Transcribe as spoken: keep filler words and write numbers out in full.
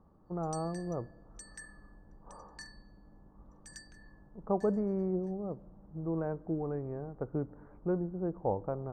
นะแบบเขาก็ดีเขาแบบดูแลกูอะไรอย่างเงี้ยแต่คือเรื่องนี้ก็เคยขอกันนะ